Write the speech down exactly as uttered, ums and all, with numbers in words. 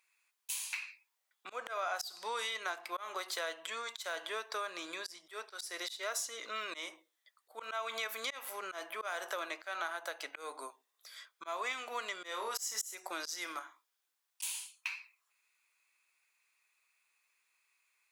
Muda wa asubuhi na kiwango cha juu cha joto ni nyuzi joto Celsius nne. Kuna unyevunyevu na jua halitaonekana hata kidogo. Mawingu ni meusi siku nzima.